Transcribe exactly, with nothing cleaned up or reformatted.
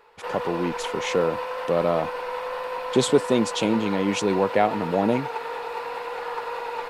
couple weeks for sure. But uh, just with things changing, I usually work out in the morning.